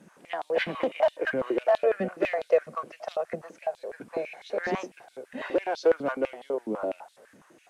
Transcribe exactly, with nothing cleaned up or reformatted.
No, we It's never gonna that would have been very difficult to talk and discuss it with me. She right? Lena Susan, I know you, uh,